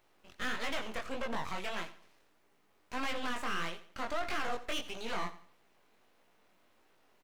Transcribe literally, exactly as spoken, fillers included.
อ่ะแล้วเดี๋ยวมึงจะขึ้นไปบอกเขายังไงทำไมมึงมาสายขอโทษค่ะรถติดอย่างนี้เหรอ